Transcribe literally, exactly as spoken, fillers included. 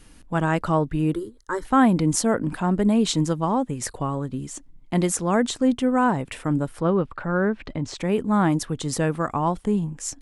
What I call beauty, I find in certain combinations of all these qualities, and is largely derived from the flow of curved and straight lines which is over all things.